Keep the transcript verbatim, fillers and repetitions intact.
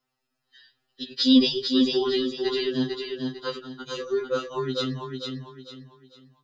The teenage was born in Montana of Yoruba origin.